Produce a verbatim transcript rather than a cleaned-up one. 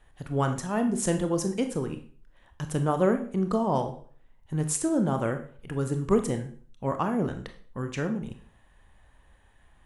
At one time, the center was in Italy, at another in Gaul, and at still another, it was in Britain, or Ireland, or Germany.